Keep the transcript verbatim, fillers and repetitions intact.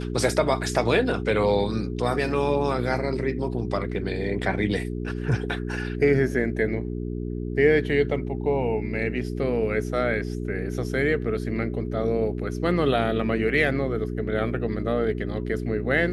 O sea, está, ba- está buena, pero todavía no agarra el ritmo como para que me encarrile. Sí, sí, sí, entiendo. Sí, de hecho yo tampoco me he visto esa, este, esa serie, pero sí me han contado, pues bueno, la, la mayoría, ¿no? De los que me la han recomendado de que no, que es muy buena.